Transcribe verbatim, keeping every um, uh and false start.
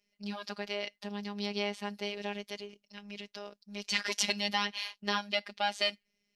日本とかでたまにお土産屋さんで売られてるの見ると、めちゃくちゃ値段何百パーセン